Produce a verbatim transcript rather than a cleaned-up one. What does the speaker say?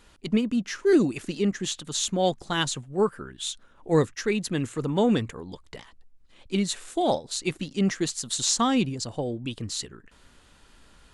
It may be true if the interests of a small class of workers or of tradesmen for the moment are looked at. It is false if the interests of society as a whole be considered.